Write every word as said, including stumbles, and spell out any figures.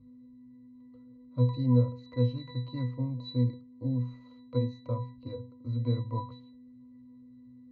афина скажи какие функции у в приставке sberbox